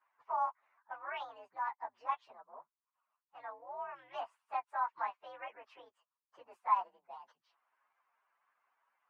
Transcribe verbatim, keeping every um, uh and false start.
fall of rain is not objectionable, and a warm mist sets off my favorite retreat to decided advantage.